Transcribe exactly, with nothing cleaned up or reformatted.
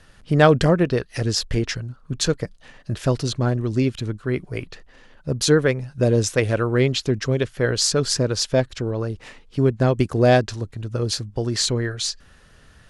He now darted it at his patron, who took it, and felt his mind relieved of a great weight, observing that as they had arranged their joint affairs so satisfactorily, he would now be glad to look into those of Bully Sawyer's.